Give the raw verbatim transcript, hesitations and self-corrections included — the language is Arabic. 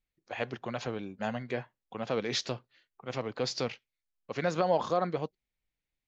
بحب الكنافه بالمانجا، كنافه بالقشطه، كنافه بالكاستر. وفي ناس بقى مؤخرا بيحط